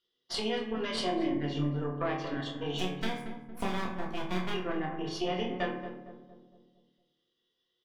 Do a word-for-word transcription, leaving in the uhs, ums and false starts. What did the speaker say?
Si el coneixement desenvolupat en els projectes serà un objectiu beneficiari del